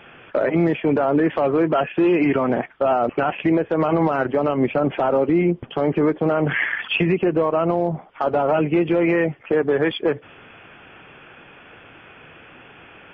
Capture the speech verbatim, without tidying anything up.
این نشون دهنده فضای بسته ایرانه و نسلی مثل من و مرجان هم میشن فراری تا اینکه بتونن چیزی که دارن و حداقل یه جایی که بهش